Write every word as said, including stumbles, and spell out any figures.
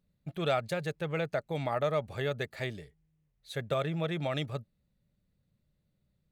କିନ୍ତୁ ରାଜା ଯେତେବେଳେ ତାକୁ ମାଡ଼ର ଭୟ ଦେଖାଇଲେ, ସେ ଡରିମରି ମଣିଭଦ୍ର